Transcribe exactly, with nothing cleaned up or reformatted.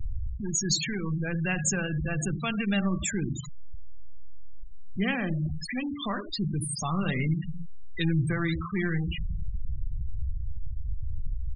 This is true. That, that's a that's a fundamental truth. Yeah, it's kind of hard to define in a very clear and